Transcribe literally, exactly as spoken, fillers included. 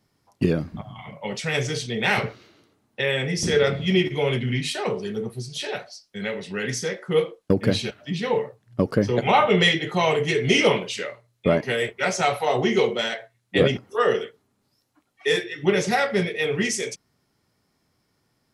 yeah, uh, or transitioning out. And he said, uh, you need to go in and do these shows. They're looking for some chefs. And that was Ready, Set, Cook, okay. and Chef du Jour. Okay. So Marvin made the call to get me on the show. Right. Okay. That's how far we go back and right. even further. It, it, what has happened in recent